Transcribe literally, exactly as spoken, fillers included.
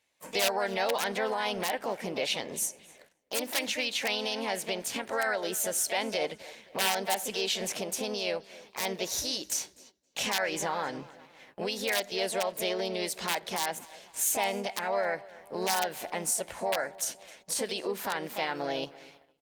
There were no underlying medical conditions. Infantry training has been temporarily suspended while investigations continue, and the heat carries on. We here at the Israel Daily News Podcast send our love and support to the Ufan family